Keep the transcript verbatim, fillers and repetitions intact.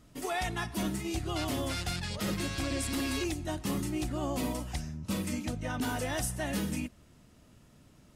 Buena contigo, porque tú eres muy linda conmigo, porque yo te amaré hasta el fin.